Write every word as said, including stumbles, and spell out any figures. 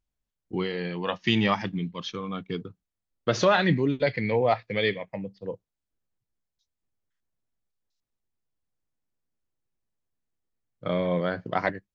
و- ورافينيا واحد من برشلونة كده. بس هو يعني بيقول لك ان هو احتمال يبقى محمد صلاح. اه هتبقى حاجة